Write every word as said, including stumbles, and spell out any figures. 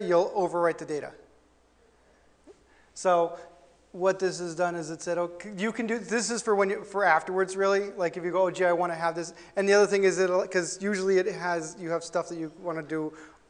you'll overwrite the data. So what this has done is it said, okay, you can do, this is for when you, for afterwards really, like if you go, oh gee, I want to have this. And the other thing is, because usually it has, you have stuff that you want to do